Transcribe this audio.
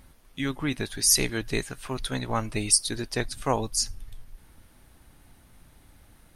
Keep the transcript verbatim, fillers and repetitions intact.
You agree that we save your data for twenty-one days to detect frauds.